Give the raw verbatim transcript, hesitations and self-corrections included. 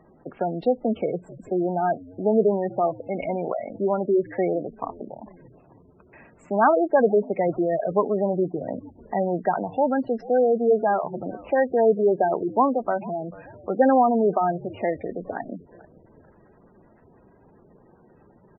from just in case, so you're not limiting yourself in any way. You want to be as creative as possible. So now that we've got a basic idea of what we're going to be doing, and we've gotten a whole bunch of story ideas out, a whole bunch of character ideas out, we've warmed up our hands, we're going to want to move on to character design.